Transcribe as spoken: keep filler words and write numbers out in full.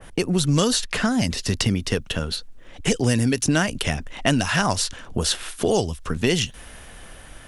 It was most kind to Timmy Tiptoes. It lent him its nightcap, and the house was full of provision.